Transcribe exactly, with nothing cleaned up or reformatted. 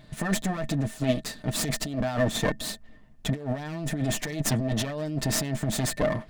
first directed the fleet of sixteen battleships to go round through the Straits of Magellan to San Francisco,